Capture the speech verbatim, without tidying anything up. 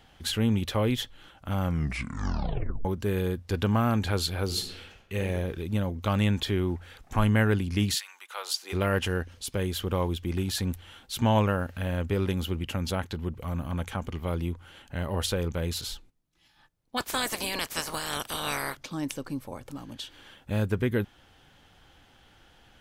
extremely tight. Um, the the demand has has uh, you know gone into primarily leasing, because the larger space would always be leasing. Smaller uh, buildings will be transacted with, on on a capital value uh, or sale basis. What size of units as well are clients looking for at the moment? Uh, the bigger